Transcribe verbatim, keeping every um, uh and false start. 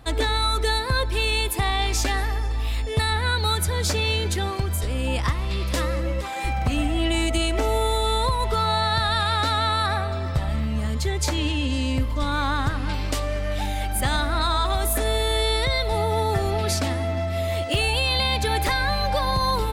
高个屁才香，那么从心中最爱他，碧绿的目光荡漾着奇花，早似木香，一列着糖果